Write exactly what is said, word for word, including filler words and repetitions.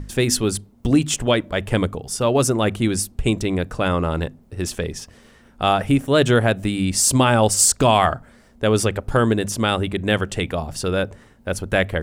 His face was bleached white by chemicals, so it wasn't like he was painting a clown on it, his face. Uh, Heath Ledger had the smile scar. That was like a permanent smile he could never take off, so that that's what that character